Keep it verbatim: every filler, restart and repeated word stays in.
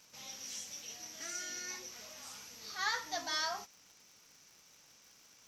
Um, how about